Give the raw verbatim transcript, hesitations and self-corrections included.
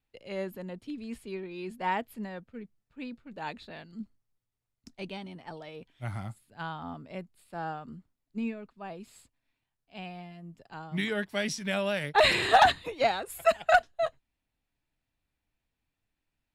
is in a T V series that's in a pre pre-production, again in L A. Uh-huh. It's, um, it's um, New York Vice and um, New York Vice in L A. Yes.